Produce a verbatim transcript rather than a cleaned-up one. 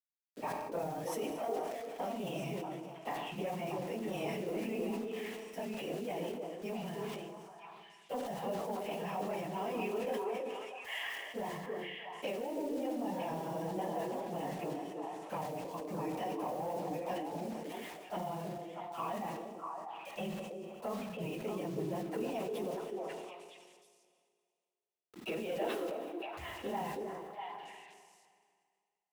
đặt uh, ship ở nhà, đặt giao hàng tới nhà gửi riêng, sao kiểu vậy. Nhưng mà tốt là hơi khô khan là không bao giờ nói yêu đó, là kiểu nhưng mà uh, nên là lúc mà dùng cầu người ta cậu người ta cũng uh, hỏi là em có nghĩ bây giờ mình nên cưới nhau chưa, kiểu vậy đó. Là